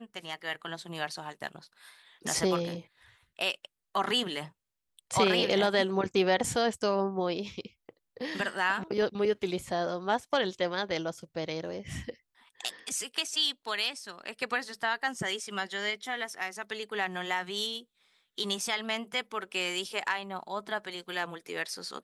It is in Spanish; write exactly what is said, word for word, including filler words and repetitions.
tenía que ver con los universos alternos. No sé por qué. Sí, Eh, horrible, sí, eh, lo horrible, del multiverso estuvo muy, ¿verdad? muy, u- muy utilizado, más por el tema de los superhéroes. Es que sí, por eso, es que por eso estaba cansadísima. Yo de hecho a, las- a esa película no la vi inicialmente porque dije, ay no, otra película de multiversos,